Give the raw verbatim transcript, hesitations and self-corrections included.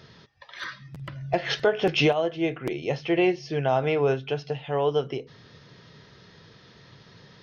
Experts of geology agree: yesterday's tsunami was just a herald of the